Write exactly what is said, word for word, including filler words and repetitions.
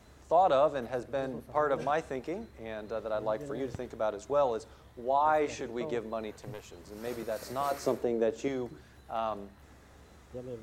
thought of and has been part of my thinking, and uh, that I'd like for you to think about as well, is why should we give money to missions? And maybe that's not something that you um,